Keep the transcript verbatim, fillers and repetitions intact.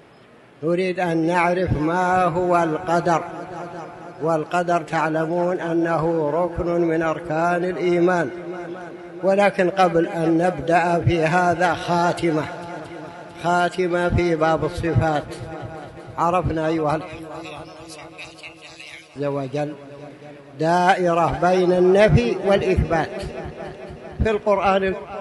نريد أن نعرف ما هو القدر، والقدر تعلمون أنه ركن من أركان الإيمان. ولكن قبل أن نبدأ في هذا خاتمة خاتمة في باب الصفات. عرفنا أيها عز وجل دائرة بين النفي والإثبات في القرآن